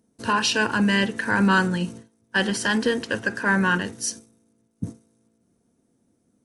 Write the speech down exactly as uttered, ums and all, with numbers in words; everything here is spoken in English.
Pasha Ahmed Karamanli, a descendant of the Karamanids.